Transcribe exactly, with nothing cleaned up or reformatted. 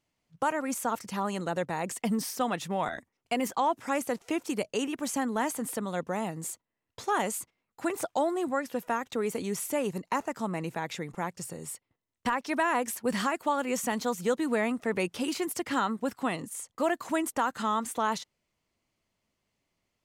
buttery soft Italian leather bags, and so much more. And is all priced at fifty to eighty percent less than similar brands. Plus, Quince only works with factories that use safe and ethical manufacturing practices. Pack your bags with high-quality essentials you'll be wearing for vacations to come with Quince. Go to quince dot com slash